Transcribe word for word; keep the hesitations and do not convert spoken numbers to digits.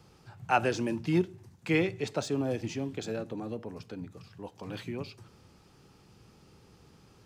a desmentir que esta sea una decisión que se haya tomado por los técnicos. Los colegios